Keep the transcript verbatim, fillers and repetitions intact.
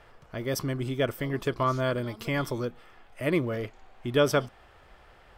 I guess maybe he got a fingertip on that and it canceled it. Anyway, he does have